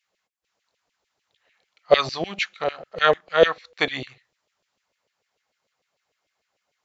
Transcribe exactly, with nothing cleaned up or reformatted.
озвучка эм эф три